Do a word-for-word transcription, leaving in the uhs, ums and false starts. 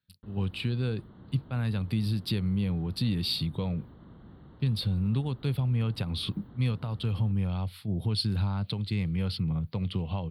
我觉得一般来讲，第一次见面，我自己的习惯变成，如果对方没有讲述，没有到最后没有要付，或是他中间也没有什么动作的话，